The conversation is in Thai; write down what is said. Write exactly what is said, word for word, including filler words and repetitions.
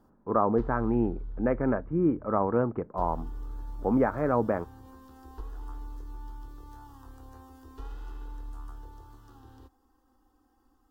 เราไม่สร้างหนี้ในขณะที่เราเริ่มเก็บออมผมอยากให้เราแบ่ง